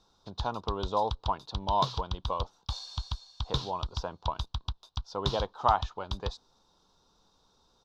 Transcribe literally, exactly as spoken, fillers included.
and turn up a resolve point to mark when they both hit one at the same point. So we get a crash when this